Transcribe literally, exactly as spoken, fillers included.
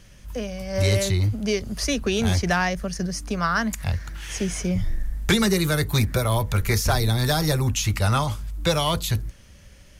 dieci? Die, sì, quindici, ecco. Dai, forse due settimane. Ecco. Sì, sì. Prima di arrivare qui, però, perché sai, la medaglia luccica, no? Però c'è